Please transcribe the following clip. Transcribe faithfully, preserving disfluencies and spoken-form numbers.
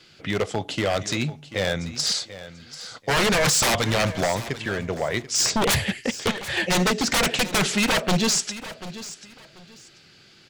beautiful Chianti, and, or, you know, a Sauvignon Blanc if you're into whites. And they just got to kick their feet up and just,